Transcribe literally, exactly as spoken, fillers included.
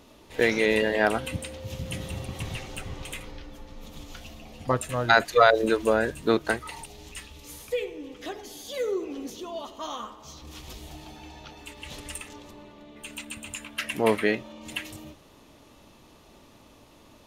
Peguei ela. Bate no olho. Atuado do, boy, do tanque. Sin consumes your heart. Mover.